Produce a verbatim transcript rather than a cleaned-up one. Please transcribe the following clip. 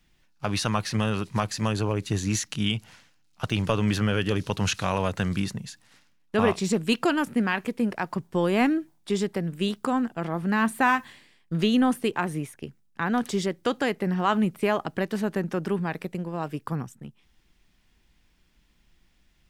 aby sa maximalizovali tie zisky a tým pádom by sme vedeli potom škálovať ten biznis. Dobre, a... čiže výkonnostný marketing ako pojem, čiže ten výkon rovná sa výnosy a zisky. Áno, čiže toto je ten hlavný cieľ a preto sa tento druh marketingu volá výkonnostný.